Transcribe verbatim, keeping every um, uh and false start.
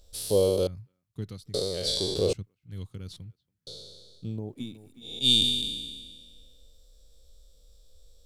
Да, който аз никога не, защото не го харесвам. Но и... и...